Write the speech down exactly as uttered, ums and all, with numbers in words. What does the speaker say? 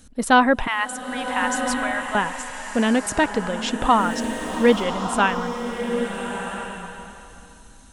They saw her pass and repass the square of glass, when unexpectedly she paused, rigid and silent.